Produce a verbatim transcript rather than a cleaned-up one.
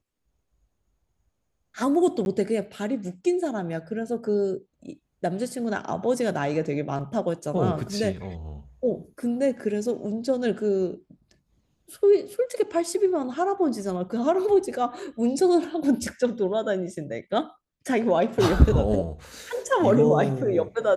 아무것도 못해. 그냥 발이 묶인 사람이야. 그래서 그 이- 남자친구는 아버지가 나이가 되게 많다고 어, 했잖아. 그치. 근데, 어, 어. 어, 근데 그래서 운전을 그, 소, 솔직히 팔십이면 할아버지잖아. 그 할아버지가 운전을 하고 직접 돌아다니신다니까? 자기 와이프를 옆에다 대, 어, 한참 어린 와이프를 이거, 옆에다